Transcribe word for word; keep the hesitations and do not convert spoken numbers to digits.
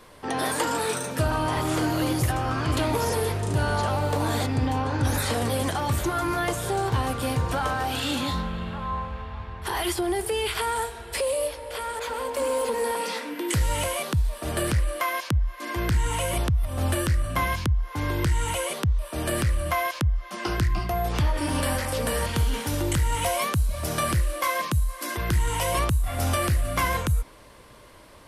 I just wanna be happy, happy tonight.